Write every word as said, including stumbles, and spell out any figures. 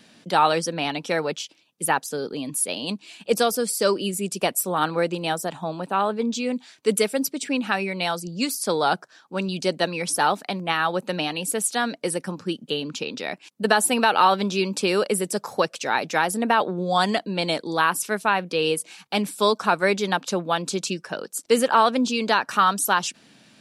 dollars a manicure, which is absolutely insane. It's also so easy to get salon-worthy nails at home with Olive and June. The difference between how your nails used to look when you did them yourself and now with the Mani system is a complete game changer. The best thing about Olive and June too is it's a quick dry. Dries in about one minute, lasts for five days, and full coverage in up to one to two coats. Visit olive and june dot com slash